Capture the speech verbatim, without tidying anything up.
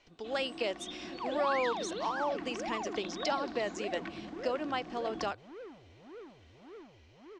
Blankets, robes, all these kinds of things, dog beds even. Go to my pillow dot com.